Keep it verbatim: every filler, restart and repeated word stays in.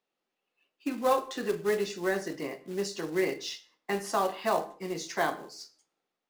He wrote to the British resident, Mister Rich, and sought help in his travels.